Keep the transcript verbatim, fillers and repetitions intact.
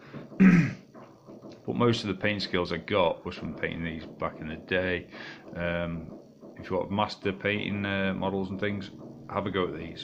But most of the paint skills I got was from painting these back in the day. Um, if you want master painting uh, models and things, have a go at these.